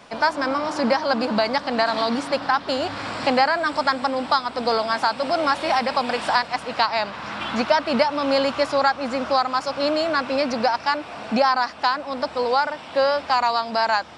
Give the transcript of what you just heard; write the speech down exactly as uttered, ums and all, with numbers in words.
Memang sudah lebih banyak kendaraan logistik, tapi kendaraan angkutan penumpang atau golongan satu pun masih ada pemeriksaan S I K M. Jika tidak memiliki surat izin keluar masuk ini, nantinya juga akan diarahkan untuk keluar ke Karawang Barat.